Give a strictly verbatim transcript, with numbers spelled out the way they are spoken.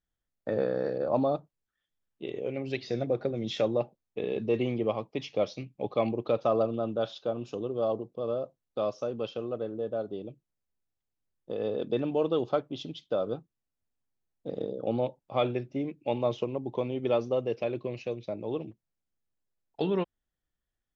Ee, ama e, önümüzdeki sene bakalım inşallah e, dediğin gibi haklı çıkarsın. Okan Buruk hatalarından ders çıkarmış olur ve Avrupa'da Galatasaray başarılar elde eder diyelim. Ee, benim bu arada ufak bir işim çıktı abi. Ee, onu halledeyim. Ondan sonra bu konuyu biraz daha detaylı konuşalım seninle, olur mu? Olur.